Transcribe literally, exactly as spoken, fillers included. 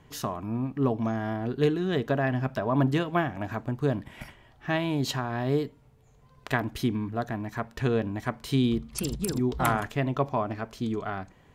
สอนลงมาเรื่อยๆก็ได้นะครับแต่ว่ามันเยอะมากนะครับเพื่อนๆให้ใช้การพิมพ์แล้วกันนะครับ turn นะครับ t u r แค่นี้ก็พอนะครับ t u r